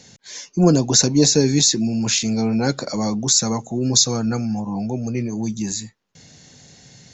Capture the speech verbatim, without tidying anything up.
Iyo umuntu agusabye serivisi mu mushinga runaka aba agusaba kuwumusobanurira mu murongo munini uwugize.